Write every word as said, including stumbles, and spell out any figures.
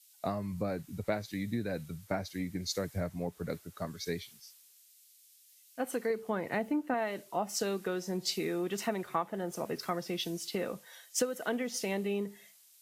Um, but the faster you do that, the faster you can start to have more productive conversations. That's a great point. I think that also goes into just having confidence about these conversations too. So it's understanding